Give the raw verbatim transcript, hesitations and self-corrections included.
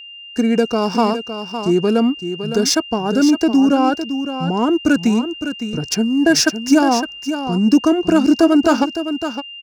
क्रीडकाः केवलं दशपादमितदूरात् मां प्रति प्रचण्डशक्त्या कन्दुकं प्रहृतवन्तः।